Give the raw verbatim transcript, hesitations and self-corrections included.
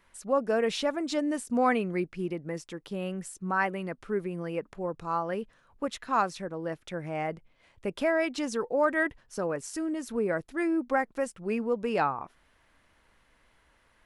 "We'll go to Scheveningen this morning," repeated Mister King, smiling approvingly at poor Polly, which caused her to lift her head. "The carriages are ordered, so as soon as we are through breakfast we will be off."